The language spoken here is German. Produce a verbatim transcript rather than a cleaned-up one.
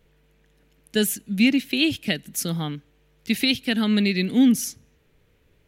dass wir die Fähigkeit dazu haben. Die Fähigkeit haben wir nicht in uns.